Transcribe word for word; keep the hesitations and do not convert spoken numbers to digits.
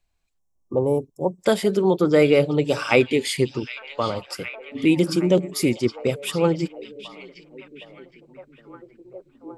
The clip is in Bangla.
মানে পদ্মা সেতুর মতো জায়গায় এখন নাকি হাইটেক সেতু বানাচ্ছে। তো এটা চিন্তা করছি যে ব্যবসা বাণিজ্য